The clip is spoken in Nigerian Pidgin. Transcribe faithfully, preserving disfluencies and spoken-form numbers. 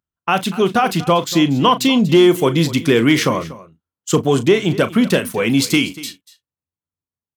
Article thirty tok say nothing dey for dis declaration suppose dey interpreted for any state.